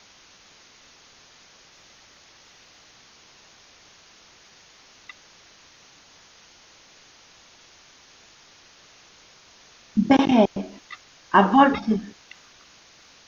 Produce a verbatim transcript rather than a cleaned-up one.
Beh, a volte